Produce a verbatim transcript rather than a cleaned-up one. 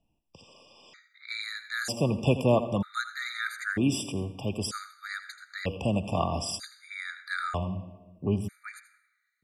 It's going to pick up the Monday after Easter, take us to Pentecost. Um, we've